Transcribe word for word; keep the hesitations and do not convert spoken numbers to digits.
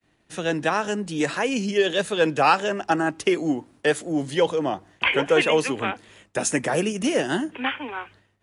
Referendarin, die High-Heel-Referendarin an der T U, F U, wie auch immer. Könnt ihr euch aussuchen. Super. Das ist eine geile Idee, ne? Machen wir.